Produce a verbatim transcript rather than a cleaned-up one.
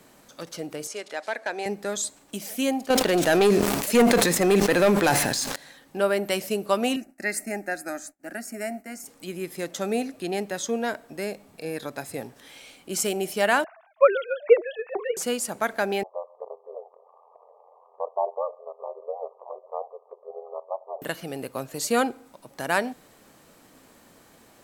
ochenta y siete aparcamientos y ciento trece mil perdón, plazas, noventa y cinco mil trescientos dos de residentes y dieciocho mil quinientos uno de eh, rotación. Y se iniciará seis aparcamientos. Por tanto, los madrileños, como he dicho antes, que tienen una plaza en régimen de concesión, optarán